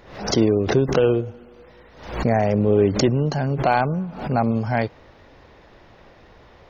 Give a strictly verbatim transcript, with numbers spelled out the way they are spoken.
Chiều thứ Tư, ngày mười chín tháng tám năm hai